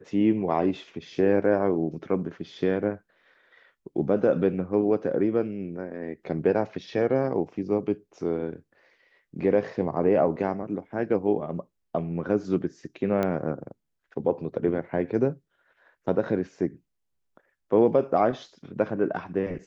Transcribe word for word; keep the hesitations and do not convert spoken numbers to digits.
يتيم وعايش في الشارع ومتربي في الشارع. وبدأ بأن هو تقريبا آه، كان بيلعب في الشارع، وفي ضابط آه، جه رخم عليه أو جه عمل له حاجة، وهو قام قام غزه بالسكينة آه، في بطنه تقريبا حاجة كده، فدخل السجن. فهو بدأ عايش دخل الأحداث